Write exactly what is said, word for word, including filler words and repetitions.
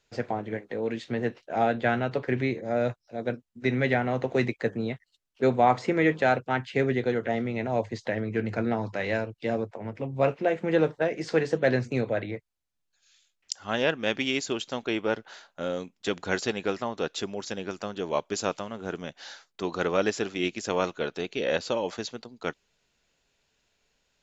से पाँच घंटे, और इसमें से आ, जाना तो फिर भी आ, अगर दिन में जाना हो तो कोई दिक्कत नहीं है। जो वापसी में जो चार पाँच छह बजे का जो टाइमिंग है ना, ऑफिस टाइमिंग जो निकलना होता है यार, क्या बताऊं, मतलब वर्क लाइफ मुझे लगता है इस वजह से बैलेंस नहीं हो पा रही है। हाँ यार, मैं भी यही सोचता हूँ कई बार। अ, जब घर से निकलता हूँ तो अच्छे मूड से निकलता हूँ, जब वापस आता हूँ ना घर में, तो घर वाले सिर्फ एक ही सवाल करते हैं कि ऐसा ऑफिस में तुम कर